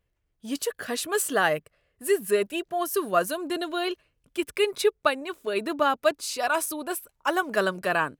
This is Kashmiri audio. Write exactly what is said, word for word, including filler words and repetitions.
یہ چھ خشمس لایق ز ذٲتی پونسہٕ وۄزُم دنہٕ وٲلۍ کتھ کٔنۍ چھ پننہ فٲیدٕ باپتھ شرح سودس الم گلم کران۔